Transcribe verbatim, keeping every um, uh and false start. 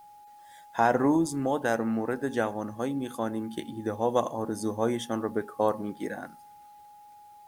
هر روز ما در مورد جوان‌هایی می‌خوانیم که ایده‌ها و آرزوهایشان را به کار می‌گیرند.